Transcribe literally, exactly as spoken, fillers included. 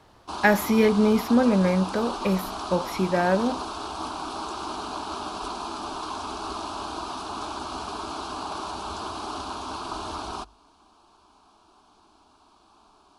Así el mismo elemento es oxidado